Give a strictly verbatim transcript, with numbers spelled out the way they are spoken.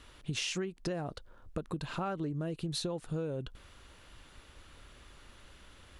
He shrieked out, but could hardly make himself heard.